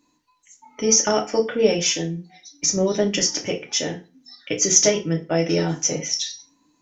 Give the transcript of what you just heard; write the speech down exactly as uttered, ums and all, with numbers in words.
This artful creation is more than just a picture, it's a statement by the artist.